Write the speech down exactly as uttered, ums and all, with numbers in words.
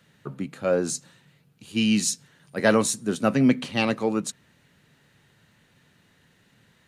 because he's like, I don't, there's nothing mechanical that's